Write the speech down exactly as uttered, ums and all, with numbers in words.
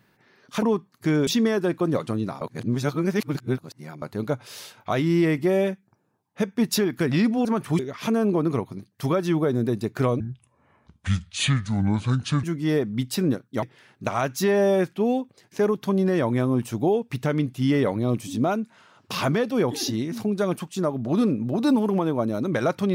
하루 그 조심해야 될 건 여전히 나오겠죠. 그러니까 아이에게 햇빛을 그러니까 일부만 조하는 거는 그렇거든요. 두 가지 이유가 있는데 이제 그런 빛을 주는 생체 주기에 미치는 영, 낮에도 세로토닌에 영향을 주고 비타민 D에 영향을 주지만 밤에도 역시 성장을 촉진하고 모든 모든 호르몬에 관여하는 멜라토닌